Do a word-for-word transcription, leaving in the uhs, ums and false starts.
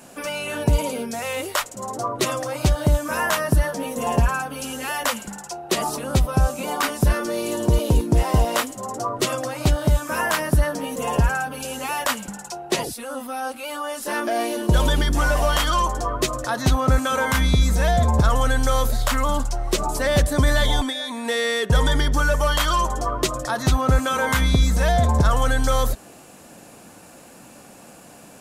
Me, you need me. And when you hit my line, tell me that I'll be that nigga that you fucking with. Tell me you need me. And when you hit my line, tell me that I'll be that nigga that you fucking with. Tell me you need me. Don't make me pull up on you. I just wanna know the reason. I wanna know if it's true. Say it to me like you mean it. Don't make me pull up on you. I just wanna know the reason. I wanna know if